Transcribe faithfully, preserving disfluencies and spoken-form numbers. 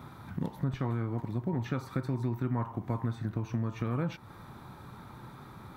Ну, сначала я вопрос запомнил. Сейчас хотел сделать ремарку по относительно того, что мы раньше